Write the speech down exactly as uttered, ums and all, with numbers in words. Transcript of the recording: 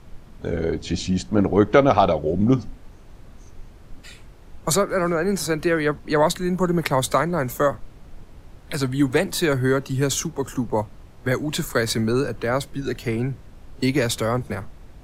øh, til sidst, men rygterne har der rumlet. Og så er der noget andet interessant, det er, jeg, jeg var også lidt inde på det med Claus Steinlein før. Altså, vi er jo vant til at høre de her superklubber være utilfredse med, at deres bid af kagen ikke er større end den er.